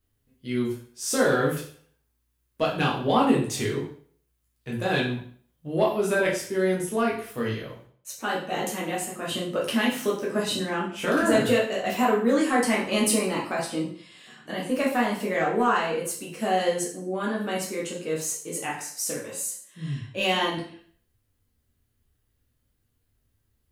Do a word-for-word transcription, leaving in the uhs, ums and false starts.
You've served, but not wanted to. And then, what was that experience like for you? It's probably a bad time to ask that question, but can I flip the question around? Sure. Because I've, just, I've had a really hard time answering that question. And I think I finally figured out why. It's because one of my spiritual gifts is acts of service. Mm. And